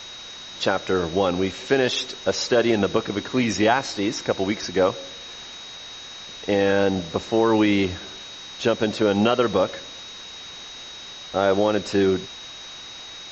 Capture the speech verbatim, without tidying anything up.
chapter one. We finished a study in the book of Ecclesiastes a couple weeks ago. And before we jump into another book, I wanted to